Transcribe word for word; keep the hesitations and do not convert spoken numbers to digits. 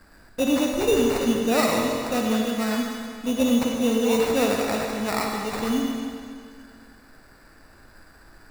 "It is a pity you shouldn't go," said Winterbourne, beginning to feel reassured as to her opposition.